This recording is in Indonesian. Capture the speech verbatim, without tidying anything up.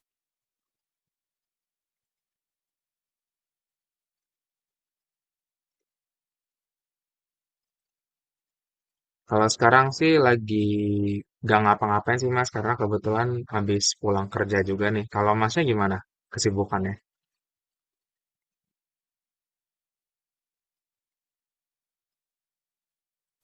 Kalau sekarang sih lagi gak ngapa-ngapain sih Mas, karena kebetulan habis pulang kerja juga nih. Kalau Masnya gimana kesibukannya?